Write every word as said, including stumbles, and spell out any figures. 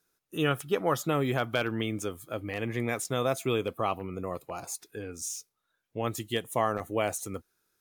you know, if you get more snow, you have better means of, of managing that snow. That's really the problem in the Northwest is once you get far enough west and the